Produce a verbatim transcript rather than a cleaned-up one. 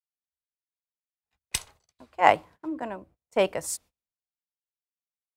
Okay, I'm going to take a